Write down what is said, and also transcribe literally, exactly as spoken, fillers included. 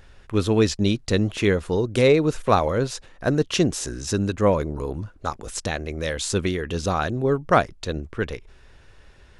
It was always neat and cheerful, gay with flowers, and the chintzes in the drawing-room, notwithstanding their severe design, were bright and pretty.